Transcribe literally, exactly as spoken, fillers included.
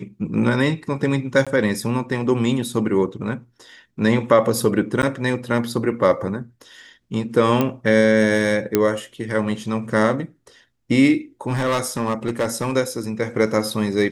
Não é nem que não tem muita interferência, um não tem um domínio sobre o outro, né? Nem o Papa sobre o Trump, nem o Trump sobre o Papa, né? Então, é, eu acho que realmente não cabe. E com relação à aplicação dessas interpretações aí